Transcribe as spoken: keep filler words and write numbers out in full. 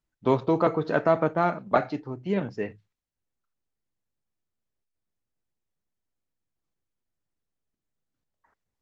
दोस्तों का कुछ अता पता बातचीत होती है उनसे?